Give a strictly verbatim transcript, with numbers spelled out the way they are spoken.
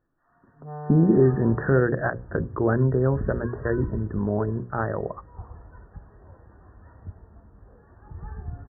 He is interred at the Glendale Cemetery in Des Moines, Iowa.